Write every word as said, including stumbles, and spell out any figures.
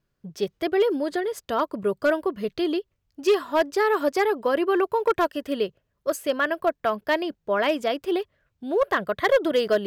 ଯେତେବେଳେ ମୁଁ ଜଣେ ଷ୍ଟକ୍ ବ୍ରୋକର୍‌ଙ୍କୁ ଭେଟିଲି, ଯିଏ ହଜାର ହଜାର ଗରିବ ଲୋକଙ୍କୁ ଠକିଥିଲେ ଓ ସେମାନଙ୍କ ଟଙ୍କା ନେଇ ପଳାଇ ଯାଇଥିଲେ, ମୁଁ ତାଙ୍କଠାରୁ ଦୂରେଇଗଲି।